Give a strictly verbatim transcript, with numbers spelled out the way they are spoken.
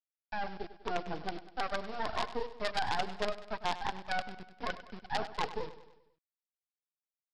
eingezogen sind, aber nur offizielle Einsatzangaben des Tests ausdrucken.